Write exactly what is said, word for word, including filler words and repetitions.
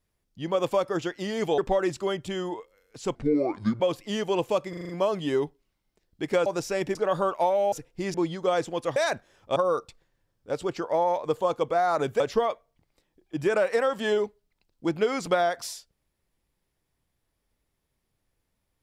You motherfuckers are evil. Your party's going to support the most evil of fucking among you because all the same people's going to hurt all he's who you guys want to head hurt. That's what you're all the fuck about. And Trump did an interview with Newsmax